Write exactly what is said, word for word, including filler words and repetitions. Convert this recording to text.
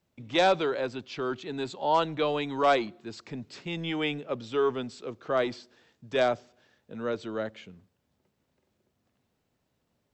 together as a church in this ongoing rite, this continuing observance of Christ's death and resurrection.